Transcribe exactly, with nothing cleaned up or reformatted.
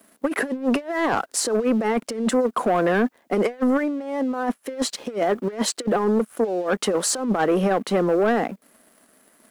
We couldn't get out, so we backed into a corner, and every man my fist hit rested on the floor till somebody helped him away.